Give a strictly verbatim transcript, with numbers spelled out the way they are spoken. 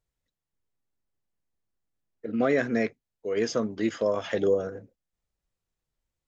المية هناك كويسة نظيفة حلوة.